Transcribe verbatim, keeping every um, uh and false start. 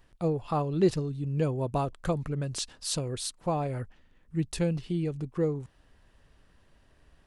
"Oh, how little you know about compliments, Sir Squire," returned he of the Grove.